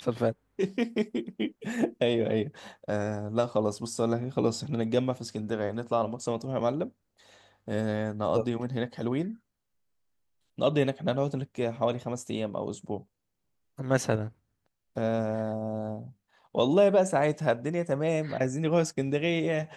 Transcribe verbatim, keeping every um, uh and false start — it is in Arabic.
فالفات. ايوه ايوه. آه لا خلاص، بص اقول لك إيه، خلاص احنا نتجمع في اسكندريه، نطلع على مرسى مطروح يا معلم. آه نقضي يومين هناك حلوين. نقضي هناك، احنا هنقعد هناك حوالي خمس ايام او اسبوع. مثلا. آه والله بقى ساعتها الدنيا تمام، عايزين نروح اسكندريه،